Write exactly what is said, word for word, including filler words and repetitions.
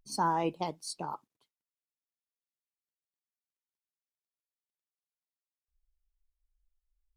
side had stopped.